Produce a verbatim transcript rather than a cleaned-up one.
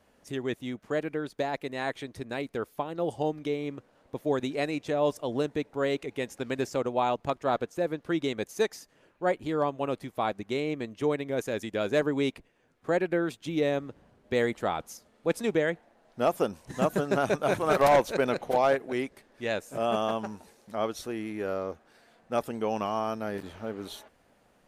Here with you, Predators back in action tonight, their final home game before the N H L's Olympic break against the Minnesota Wild. Puck drop at seven, pregame at six, right here on one oh two point five The Game. And joining us, as he does every week, Predators G M Barry Trotz. What's new, Barry? Nothing. Nothing, nothing at all. It's been a quiet week. Yes. Um, obviously, uh, nothing going on. I, I was